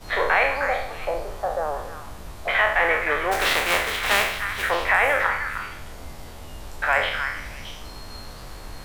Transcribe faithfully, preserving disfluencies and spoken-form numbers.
Zu eigenem Verständnis verdauen. Es hat eine biologische Wertigkeit, die von keinem reicht.